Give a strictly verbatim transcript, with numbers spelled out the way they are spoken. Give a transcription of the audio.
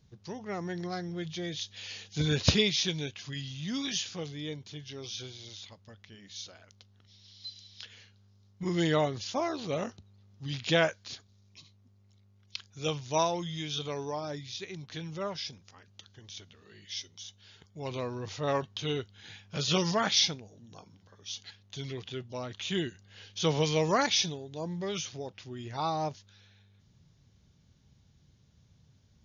The programming languages, the notation that we use for the integers is this uppercase set. Moving on further, we get the values that arise in conversion factor considerations, what are referred to as the rational numbers, denoted by Q. So for the rational numbers, what we have